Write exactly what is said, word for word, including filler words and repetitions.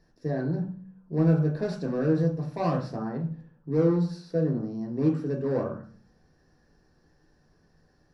Then one of the customers at the far side rose suddenly and made for the door.